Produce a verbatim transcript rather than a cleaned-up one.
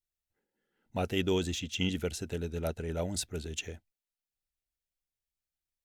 Matei douăzeci și cinci, versetele de la trei la unsprezece.